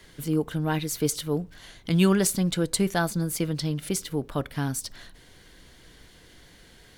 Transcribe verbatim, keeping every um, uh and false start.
of the Auckland Writers' Festival, and you're listening to a two thousand seventeen festival podcast.